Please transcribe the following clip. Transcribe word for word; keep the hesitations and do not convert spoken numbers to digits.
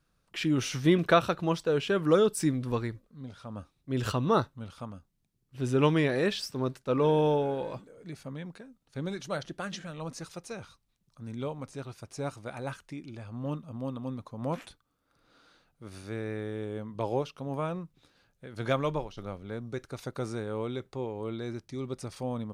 כשיושבים ככה כמו שאתה יושב, לא יוצאים דברים. מלחמה. מלחמה. מלחמה. וזה לא מייאש? זאת אומרת, אתה לא... לפעמים כן. לפעמים, תשמע, יש לי פאנצ'ים שאני לא מצליח לפצח. אני לא מצליח לפצח, והלכתי להמון המון המון מקומות, ובראש כמובן, וגם לא בראש אגב, לבית קפה כזה, או לפה, או לאיזה טיול בצפון, עם